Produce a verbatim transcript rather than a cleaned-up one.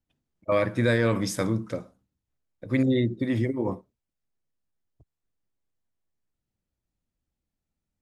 La partita io l'ho vista tutta. E quindi tu dici Roma?